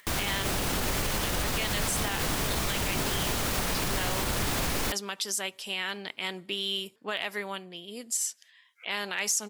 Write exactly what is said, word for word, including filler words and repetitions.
And again, it's that feeling like I need to know as much as I can and be what everyone needs. And I sometimes